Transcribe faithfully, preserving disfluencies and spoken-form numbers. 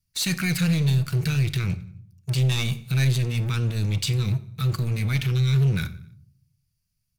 सेक्रेटारिनो खोन्थाहैथां दिनै रायजोनि बान्दो मिटिंआव आंखौ नेबाय थानाङा होनना।